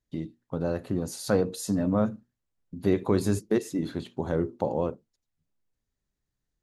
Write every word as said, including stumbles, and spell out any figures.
Que quando eu era criança, eu só ia pro cinema ver coisas específicas, tipo Harry Potter.